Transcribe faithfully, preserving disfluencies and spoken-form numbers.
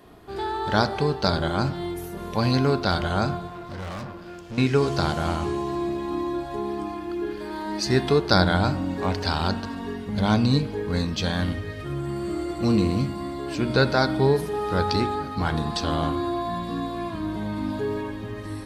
रातो तारा, पहेँलो तारा र नीलो तारा। सेतो तारा अर्थात् रानी वेन्ज्यान, उनी शुद्धताको प्रतीक मानिन्छ।